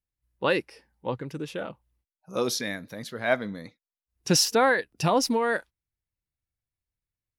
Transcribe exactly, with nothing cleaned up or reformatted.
Blake, welcome to the show. Hello, Sam. Thanks for having me. To start, tell us more